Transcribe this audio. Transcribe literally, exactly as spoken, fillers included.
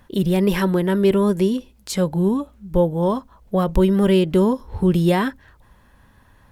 Iria nĩ hamwe na mĩrũthi, njogu, mbogo, wambũi mũrĩndũ, huria,